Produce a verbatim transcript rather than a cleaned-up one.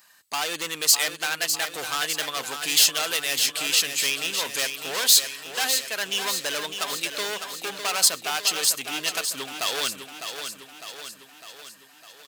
Payo din ni Miz M Tanag na kuhanin ng mga vocational and education training o V E T course dahil karaniwang dalawang taon ito kumpara sa bachelor's degree na tatlong taon.